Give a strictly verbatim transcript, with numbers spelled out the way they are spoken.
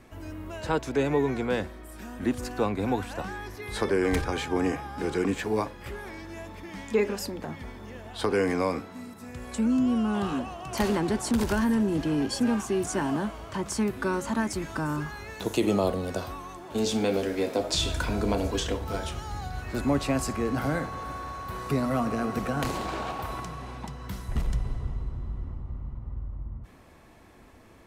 차 두 대 해먹은 김에 립스틱도 한 개 해먹읍시다. 서대영이 다시 보니 여전히 좋아? 예, 그렇습니다. 서대영이 넌? 중희님은 자기 남자친구가 하는 일이 신경 쓰이지 않아? 다칠까 사라질까? 도깨비 마을입니다. 인신매매를 위해 납치, 감금하는 곳이라고 봐야죠. There's more chance of getting hurt being around a guy with a gun.